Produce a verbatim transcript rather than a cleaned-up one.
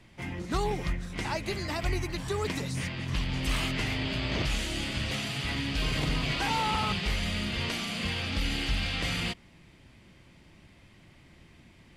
No! I didn't have anything to do with this!